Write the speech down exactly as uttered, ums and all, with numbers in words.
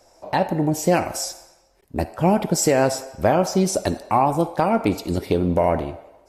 abnormal cells, necrotic cells, viruses, and other garbage in the human body.